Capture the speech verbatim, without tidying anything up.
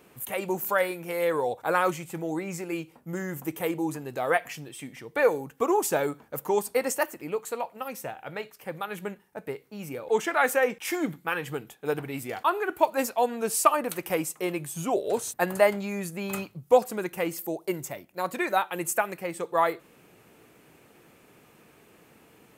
cable fraying here, or allows you to more easily move the cables in the direction that suits your build, but also, of course, it aesthetically looks a lot nicer and makes cable management a bit easier. Or should I say, tube management a little bit easier. I'm going to pop this on the side of the case in exhaust, and then use the bottom of the case for intake. Now to do that, I need to stand the case upright,